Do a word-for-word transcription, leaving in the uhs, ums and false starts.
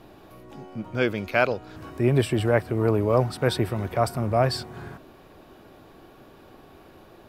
moving cattle. The industry's reacted really well, especially from a customer base.